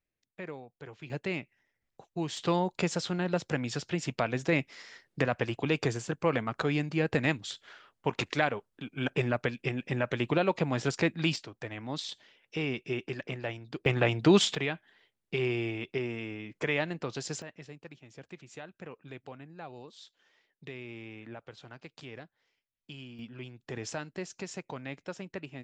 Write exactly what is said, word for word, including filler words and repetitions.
Pero, pero fíjate, justo que esa es una de las premisas principales de, de la película y que ese es el problema que hoy en día tenemos. Porque claro, la- en la, pel- en, en la película lo que muestra es que, listo, tenemos eh, eh, en, la, en la indu- en la industria, eh, eh, crean entonces esa, esa inteligencia artificial, pero le ponen la voz de la persona que quiera y lo interesante es que se conecta esa inteligencia